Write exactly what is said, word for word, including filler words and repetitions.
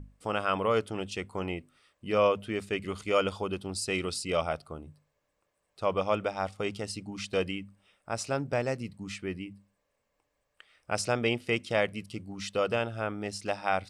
تلفن همراهتون رو چک کنید یا توی فکر و خیال خودتون سیر و سیاحت کنید. تا به حال به حرفای کسی گوش دادید؟ اصلاً بلدید گوش بدید؟ اصلاً به این فکر کردید که گوش دادن هم مثل حرف